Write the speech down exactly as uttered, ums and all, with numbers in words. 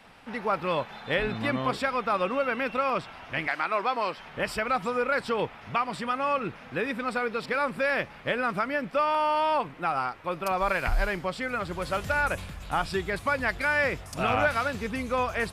veinticuatro. El Imanol. Tiempo se ha agotado. nueve metros. Venga, Imanol, vamos. Ese brazo de Rechu. Vamos, Imanol. Le dicen los árbitros que lance. El lanzamiento. Nada, contra la barrera. Era imposible, no se puede saltar. Así que España cae. Ah. Noruega veinticinco.